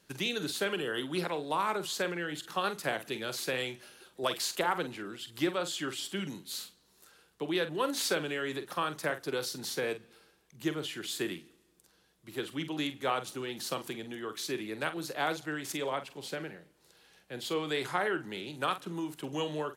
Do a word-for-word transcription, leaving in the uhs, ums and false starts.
the dean of the seminary, we had a lot of seminaries contacting us saying, like scavengers, give us your students. But we had one seminary that contacted us and said, give us your city, because we believe God's doing something in New York City. And that was Asbury Theological Seminary. And so they hired me not to move to Wilmore,